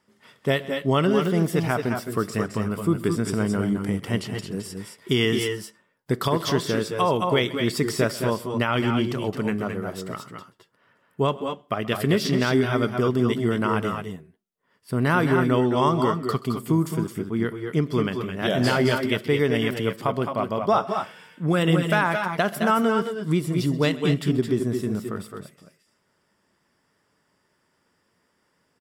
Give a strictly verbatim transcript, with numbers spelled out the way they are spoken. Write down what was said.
That, that one of the one things, of the things that happens, that happens for example, for example, in the food, in the food business, business, and I know you pay attention to this, is, is the culture, the culture says, says, oh, great, great you're, successful, you're successful, now, now you need to open, open another, another restaurant. restaurant. Well, well, by, by definition, definition, now you have a building that you're not in. in. So now so you're, you're no longer, longer cooking, cooking food for the people, you're, you're implementing, implementing that, yes. and now you have to get bigger, and then you have to get public, blah, blah, blah. blah. When, in, when fact, in fact, that's, that's none of the reasons you went into the business in the first place.